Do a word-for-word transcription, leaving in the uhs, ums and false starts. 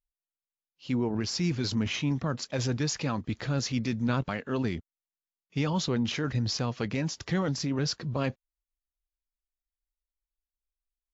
He will receive his machine parts as a discount because he did not buy early. He also insured himself against currency risk by